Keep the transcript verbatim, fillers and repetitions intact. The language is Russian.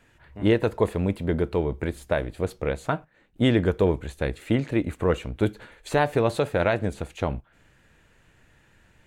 И этот кофе мы тебе готовы представить в эспрессо или готовы представить в фильтре и в прочем. То есть вся философия, разница в чем?